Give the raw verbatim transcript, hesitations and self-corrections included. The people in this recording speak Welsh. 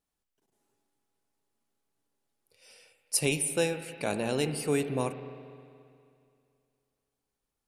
Teithlyfr gan Elin Llwyd Morgan